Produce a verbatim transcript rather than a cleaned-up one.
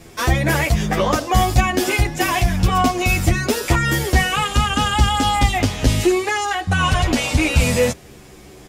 ไอ้นายโปรดมองกันที่ใจมองให้ถึงข้างในถึงหน้าตาไม่ดี